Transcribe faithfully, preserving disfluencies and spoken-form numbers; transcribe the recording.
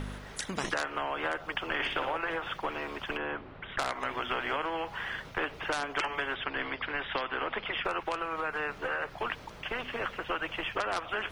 بله. در نهایت میتونه اشتغال حفظ کنه، میتونه سرمایه‌گذاری ها رو به انجام برسونه، میتونه صادرات کشور رو بالا ببره، کل کیف اقتصاد کشور افزایش